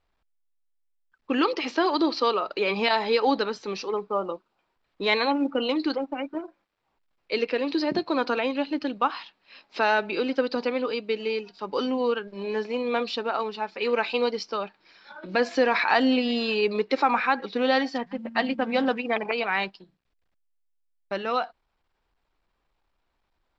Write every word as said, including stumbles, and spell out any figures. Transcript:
كلهم تحسها اوضه وصاله، يعني هي هي اوضه بس مش اوضه وصاله. يعني انا اللي كلمته ده ساعتها، اللي كلمته ساعتها كنا طالعين رحله البحر، فبيقول لي طب انتوا هتعملوا ايه بالليل؟ فبقول له نازلين ممشى بقى ومش عارفه ايه ورايحين وادي ستار. بس راح قال لي متفق مع حد؟ قلت له لا لسه هتفق. قال لي طب يلا بينا انا جايه معاكي. فاللي هو